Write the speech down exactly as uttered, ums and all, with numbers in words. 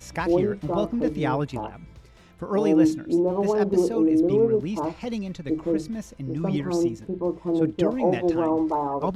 Scott here, and welcome to Theology Lab. For early listeners, this episode is being released heading into the Christmas and New Year season. So during that time, I'll